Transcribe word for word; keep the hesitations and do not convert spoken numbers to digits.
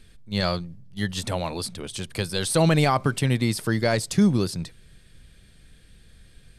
you know, you just don't want to listen to us just because there's so many opportunities for you guys to listen to.